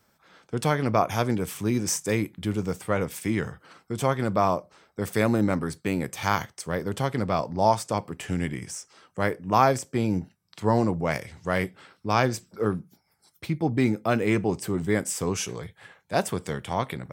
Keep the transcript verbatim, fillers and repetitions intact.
They're talking about having to flee the state due to the threat of fear. They're talking about their family members being attacked, right? They're talking about lost opportunities, right? Lives being thrown away, right? Lives or people being unable to advance socially. That's what they're talking about.